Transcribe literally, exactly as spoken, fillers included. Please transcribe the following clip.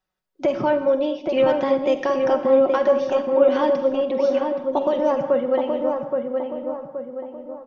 দেশৰ মুনি, তিৰোতা, ডেকা, গাভৰু, আদহীয়া, বুঢ়া, ধনী, দুখীয়া সকলো আগবাঢ়িব লাগিব।